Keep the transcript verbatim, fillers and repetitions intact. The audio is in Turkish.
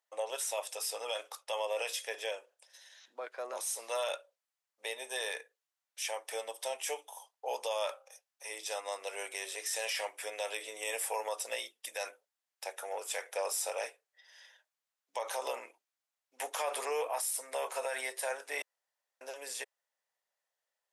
alırsa hafta sonu ben kutlamalara çıkacağım. Bakalım. Aslında beni de şampiyonluktan çok o da heyecanlandırıyor. Gelecek sene Şampiyonlar Ligi'nin yeni formatına ilk giden takım olacak Galatasaray. Bakalım, bu kadro aslında o kadar yeterli değil. Kendimizce